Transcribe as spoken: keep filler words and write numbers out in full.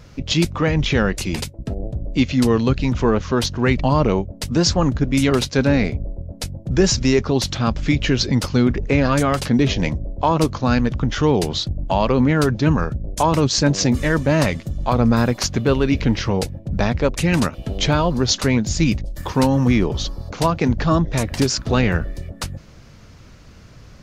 Jeep Grand Cherokee. If you are looking for a first-rate auto, this one could be yours today. This vehicle's top features include A I air conditioning, auto climate controls, auto mirror dimmer, auto sensing airbag, automatic stability control, backup camera, child restraint seat, chrome wheels, clock and compact disc player.